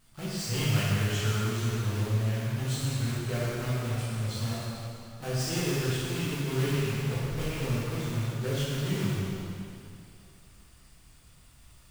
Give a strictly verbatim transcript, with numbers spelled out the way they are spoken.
I say my dear sir, resumed the little man, who seemed to have gathered confidence from the sound, I say that the speedy declaration of painful imprisonment rests with you.